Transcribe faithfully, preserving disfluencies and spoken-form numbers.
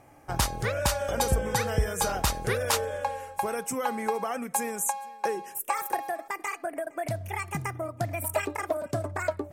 And also moving on your side. For the true me over new things. Hey.